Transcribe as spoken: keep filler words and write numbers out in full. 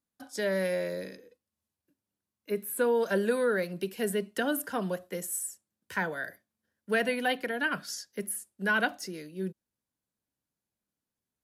uh, it's so alluring because it does come with this power, whether you like it or not. It's not up to you. You